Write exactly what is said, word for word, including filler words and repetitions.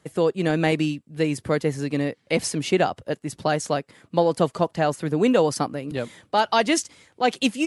thought, you know, maybe these protesters are going to F some shit up at this place, like Molotov cocktails through the window or something. Yep. But I just, like, if you